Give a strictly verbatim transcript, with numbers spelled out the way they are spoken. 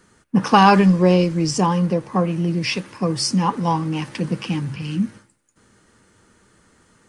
McLeod and Ray resigned their party leadership posts not long after the campaign.